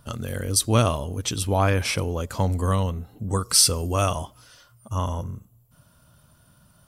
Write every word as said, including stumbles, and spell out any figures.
on there as well, which is why a show like Homegrown works so well. Um,